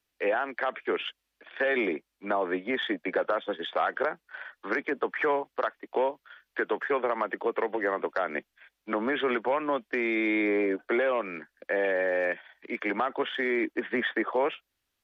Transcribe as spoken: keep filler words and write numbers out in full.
εάν κάποιος θέλει να οδηγήσει την κατάσταση στα άκρα, βρήκε το πιο πρακτικό και το πιο δραματικό τρόπο για να το κάνει. Νομίζω λοιπόν ότι πλέον ε, η κλιμάκωση δυστυχώς